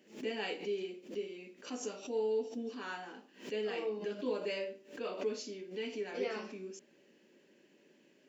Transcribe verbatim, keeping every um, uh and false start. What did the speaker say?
then like they they cause a whole hoo-ha lah then like oh. the two of them go approach him then he like very yeah. confused